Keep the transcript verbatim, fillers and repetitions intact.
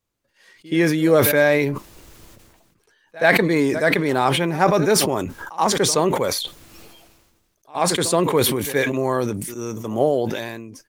He is a U F A. That can be that can be an option. How about this one? Oscar Sundqvist. Oscar Sundqvist would fit more the, the the mold, and